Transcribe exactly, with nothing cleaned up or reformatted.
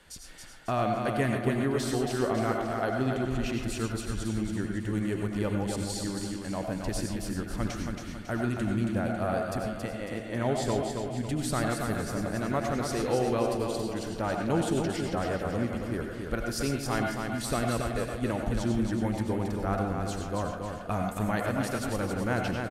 Um, again, when you're a soldier, I'm not, I really do appreciate the service, presuming you're, you're doing it with the utmost sincerity and authenticity for your country. I really do mean that, uh, to be, and, and also, you do sign up for this, and, and I'm not trying to say, oh, well, to those soldiers who died. No soldier should die ever, let me be clear. But at the same time, you sign up, you know, presuming you're going to go into battle in this regard. Um, for my, at least that's what I would imagine.